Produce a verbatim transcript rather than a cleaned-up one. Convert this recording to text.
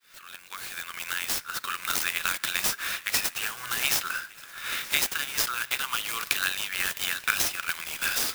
Nuestro lenguaje denomináis las columnas de Heracles. Existía una isla. Esta isla era mayor que la Libia y el Asia reunidas.